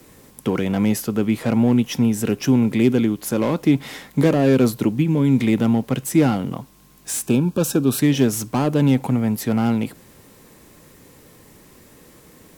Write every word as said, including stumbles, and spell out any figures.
Torej, namesto da bi harmonični izračun gledali v celoti, ga raje razdrobimo in gledamo parcialno. S tem pa se doseže zbadanje konvencionalnih